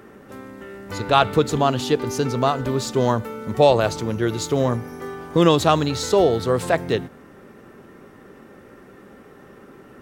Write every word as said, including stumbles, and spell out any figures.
So God puts them on a ship and sends them out into a storm, and Paul has to endure the storm. Who knows how many souls are affected?